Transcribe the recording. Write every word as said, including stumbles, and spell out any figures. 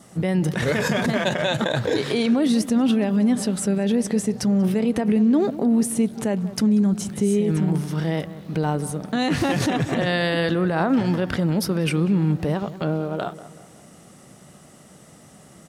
Band. et, et moi justement je voulais revenir sur Sauvageot. Est-ce que c'est ton véritable nom ou c'est ta, ton identité? C'est ton... mon vrai blaze. euh, Lola, mon vrai prénom, Sauvageot, mon père, euh, voilà.